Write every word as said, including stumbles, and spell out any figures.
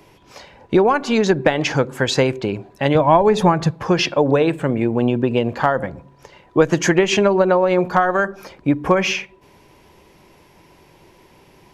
You'll want to use a bench hook for safety, and you'll always want to push away from you when you begin carving. With a traditional linoleum carver, you push